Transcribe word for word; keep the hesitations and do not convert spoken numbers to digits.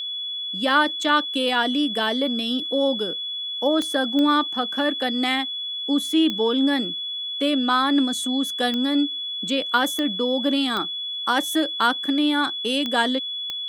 या झाके आह्‌ली गल्ल नेईं होग ओह् सगुआं फखर कन्नै उस्सी बोलङन ते मान मसूस करङन जे अस डोगरे आं अस आखने आं एह् गल्ल